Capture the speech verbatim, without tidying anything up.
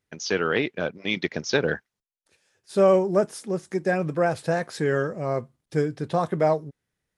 considerate uh, need to consider. So let's let's get down to the brass tacks here uh, to to talk about